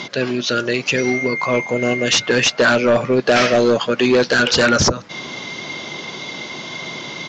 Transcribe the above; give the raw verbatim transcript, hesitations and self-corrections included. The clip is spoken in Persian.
روزانه‌ای که او با کارکنانش داشت، در راهرو، در غذاخوری یا در جلسات.